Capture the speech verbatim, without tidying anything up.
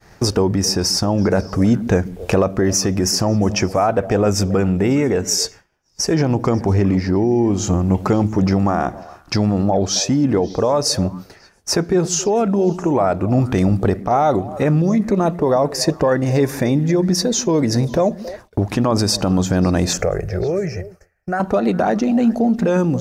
da obsessão gratuita, aquela perseguição motivada pelas bandeiras, seja no campo religioso, no campo de, uma, de um auxílio ao próximo, se a pessoa do outro lado não tem um preparo, é muito natural que se torne refém de obsessores. Então, o que nós estamos vendo na história de hoje, na atualidade ainda encontramos.